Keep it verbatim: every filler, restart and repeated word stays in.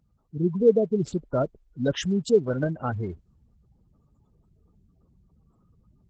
ऋग्वेदातील सूक्तात लक्ष्मीचे वर्णन आहे.